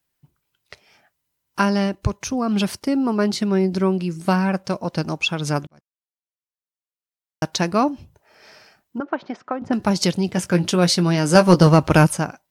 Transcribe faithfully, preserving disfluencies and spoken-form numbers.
Ale poczułam, że w tym momencie mojej drogi warto o ten obszar zadbać. Dlaczego? No właśnie z końcem października skończyła się moja zawodowa praca